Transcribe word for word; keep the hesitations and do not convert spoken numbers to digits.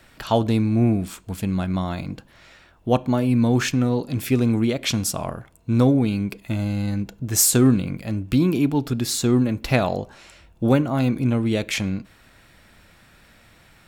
how they move within my mind, what my emotional and feeling reactions are, knowing and discerning and being able to discern and tell when I am in a reaction.